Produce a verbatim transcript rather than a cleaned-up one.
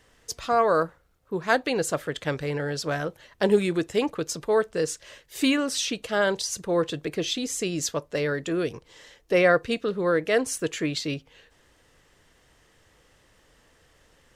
Power, who had been a suffrage campaigner as well, and who you would think would support this, feels she can't support it because she sees what they are doing. They are people who are against the treaty.